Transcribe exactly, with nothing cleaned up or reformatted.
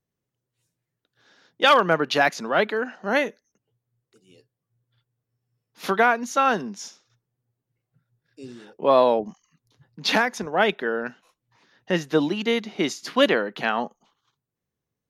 Y'all remember Jackson Riker, right? Idiot. Forgotten Sons. Idiot. Well, Jackson Riker has deleted his Twitter account